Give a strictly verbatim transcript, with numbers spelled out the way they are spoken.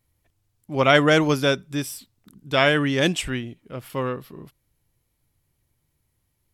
what I read was that this diary entry uh, for, for